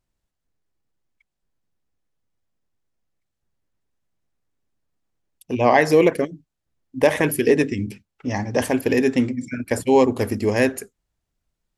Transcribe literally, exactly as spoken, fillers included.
اللي هو عايز اقول لك كمان، دخل في الايديتنج، يعني دخل في الايديتنج مثلا كصور وكفيديوهات.